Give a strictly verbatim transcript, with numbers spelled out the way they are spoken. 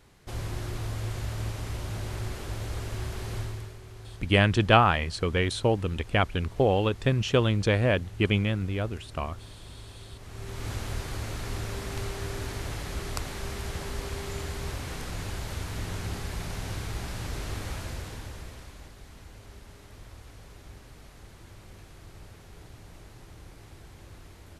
began to die, so they sold them to Captain Cole at ten shillings a head, giving in the other stock.